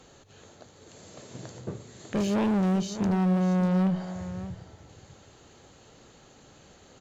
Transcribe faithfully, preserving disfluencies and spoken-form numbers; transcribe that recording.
Женись на мне.